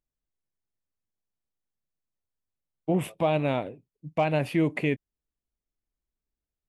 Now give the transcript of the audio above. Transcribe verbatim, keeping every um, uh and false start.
Uf, pana, pana, sí o qué.